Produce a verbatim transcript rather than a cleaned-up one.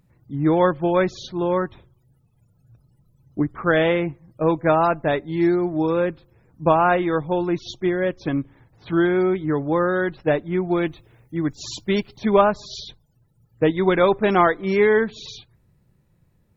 Your voice, Lord. We pray, O God, that You would, by Your Holy Spirit and through Your Word, that You would, you would speak to us, that You would open our ears,